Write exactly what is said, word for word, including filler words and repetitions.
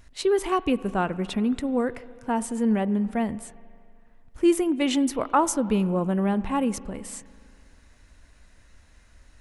She was happy at the thought of returning to work, classes, and Redmond friends. Pleasing visions were also being woven around Patty's place.